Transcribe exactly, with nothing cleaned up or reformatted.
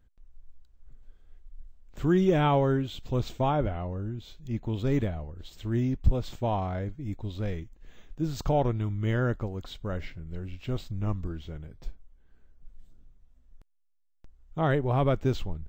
Three hours plus five hours equals eight hours. Three plus five equals eight. This is called a numerical expression. There's just numbers in it. All right, well, how about this one?